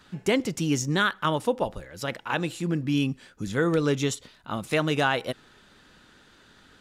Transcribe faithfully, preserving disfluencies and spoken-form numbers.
identity is not I'm a football player. It's like I'm a human being who's very religious. I'm a family guy. And